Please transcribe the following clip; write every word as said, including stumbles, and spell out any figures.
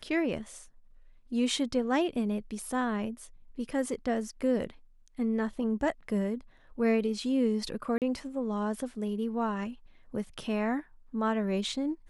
curious. You should delight in it besides, because it does good, and nothing but good, where it is used according to the laws of Lady Why, with care, moderation,